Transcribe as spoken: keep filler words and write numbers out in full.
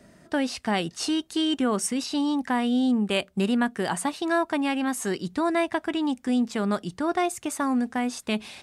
都医師会地域医療推進委員会委員で練馬区旭ヶ丘にあります伊藤内科クリニック院長の伊藤大輔さんをお迎えして、